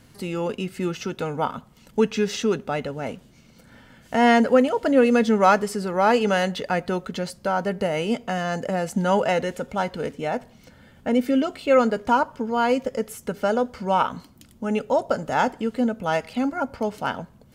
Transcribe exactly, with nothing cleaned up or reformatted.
to you if you shoot on RAW, which you should, by the way. And when you open your image in RAW, this is a RAW image I took just the other day and has no edits applied to it yet. And if you look here on the top right, it's Develop RAW. When you open that, you can apply a camera profile.